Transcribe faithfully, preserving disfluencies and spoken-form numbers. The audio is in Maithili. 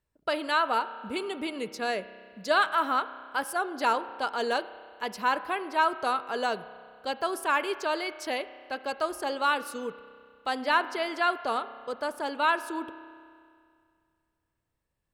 पहिनावा भिन्न भिन्न छै, जँ अहाँ असम जाउ तँ अलग आ झारखण्ड जाउ तँ अलग, कतहुँ साड़ी चलैत छै तँ कतहुँ सलवार सूट, पंजाब चलि जाउ तँ ओतय सलवार सूट